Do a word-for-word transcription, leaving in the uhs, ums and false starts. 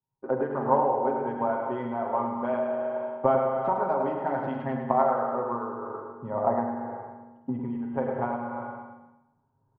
a different role with Big Web being that lone bit. But something that we kind of see transpire over, you know, I guess you can even say the past